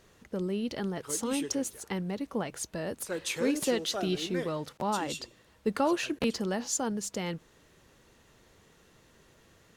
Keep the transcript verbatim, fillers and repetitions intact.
the lead and let scientists and medical experts research the issue worldwide. The goal should be to let us understand